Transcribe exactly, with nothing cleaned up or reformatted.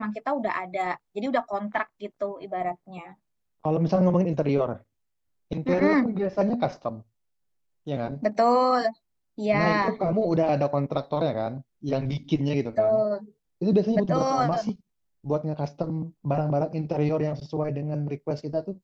memang kita udah ada. Jadi udah kontrak gitu ibaratnya. Kalau misalnya ngomongin interior, interior kan Mm-mm. biasanya custom, ya kan? Betul. Nah, itu Iya, kamu udah ada kontraktornya kan, yang bikinnya gitu kan. betul. Itu biasanya butuh berapa lama Betul. sih buat nge-custom barang-barang interior yang sesuai dengan request kita tuh?